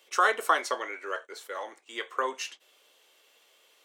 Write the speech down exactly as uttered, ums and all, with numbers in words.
tried to find someone to direct this film. He approached